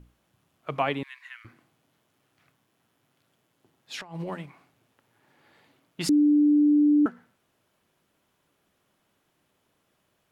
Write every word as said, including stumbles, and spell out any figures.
abiding in him. Strong warning. You see,